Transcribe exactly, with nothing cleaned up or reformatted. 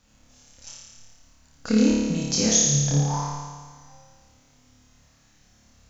клип мятежный дух